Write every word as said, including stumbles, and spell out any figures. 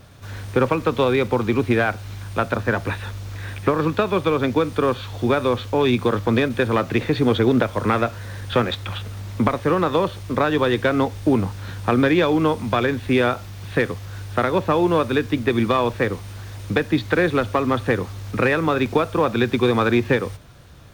pero falta todavía por dilucidar la tercera plaza. Los resultados de los encuentros jugados hoy correspondientes a la trigésima segunda jornada son estos. Barcelona dos, Rayo Vallecano uno, Almería uno, Valencia cero, Zaragoza uno, Athletic de Bilbao cero, Betis tres, Las Palmas cero, Real Madrid cuatro, Atlético de Madrid cero.